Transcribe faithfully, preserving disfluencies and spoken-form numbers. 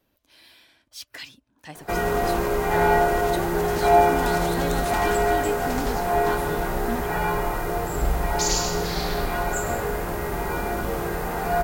しっかり対策していきましょう。超過週はサイバーセキュリティレックの時間です。